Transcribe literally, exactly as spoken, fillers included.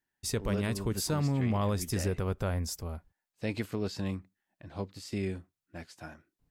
понять хоть самую малость из этого таинства.